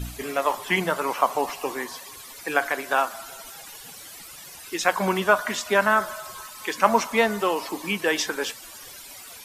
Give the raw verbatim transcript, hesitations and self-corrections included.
en la doctrina de los apóstoles, en la caridad. Esa comunidad cristiana que estamos viendo su vida y se despierta